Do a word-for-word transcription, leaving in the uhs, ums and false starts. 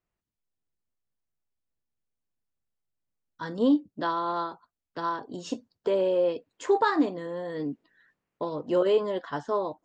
아니, 나, 나 이십 대 초반에는 어, 여행을 가서